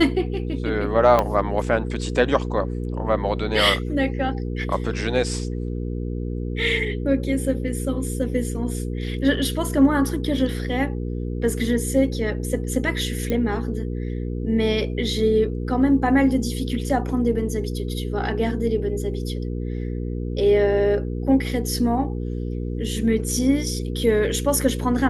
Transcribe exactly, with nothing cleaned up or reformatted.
Euh, voilà, on va me refaire une petite allure, quoi. On va me redonner un, D'accord. un peu de jeunesse. Ok, ça fait sens, ça fait sens. Je, je pense que moi, un truc que je ferais, parce que je sais que c'est c'est pas que je suis flemmarde, mais j'ai quand même pas mal de difficultés à prendre des bonnes habitudes, tu vois, à garder les bonnes habitudes. Et euh, concrètement, je me dis que je pense que je prendrais